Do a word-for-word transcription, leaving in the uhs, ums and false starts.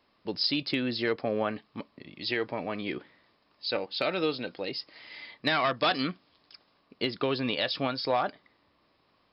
C two zero point one zero point one U. So solder those into place. Now our button is goes in the S one slot.